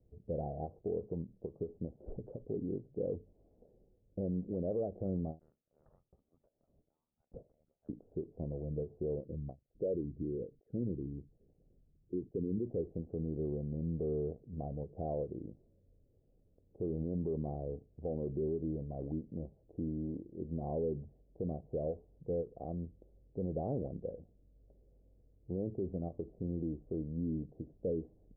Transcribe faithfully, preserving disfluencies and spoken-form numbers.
that I asked for from for Christmas a couple of years ago. And whenever I turn my it sits on the windowsill in my study here at Trinity, it's an invitation for me to remember my mortality, to remember my vulnerability and my weakness, to acknowledge to myself that I'm going to die one day. Lent is an opportunity for you to face